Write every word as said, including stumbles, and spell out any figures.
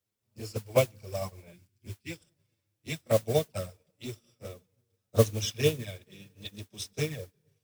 не забывать главное. Ведь их, их работа, их размышления и не, не пустые.